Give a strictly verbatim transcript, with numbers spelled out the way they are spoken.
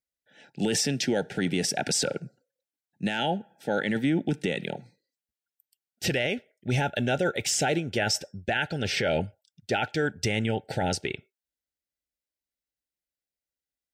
Listen to our previous episode. Now for our interview with Daniel. Today, we have another exciting guest back on the show, Doctor Daniel Crosby.